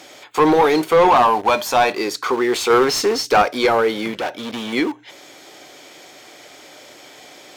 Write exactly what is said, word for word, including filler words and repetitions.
For more info, our website is career services dot e r a u dot e d u.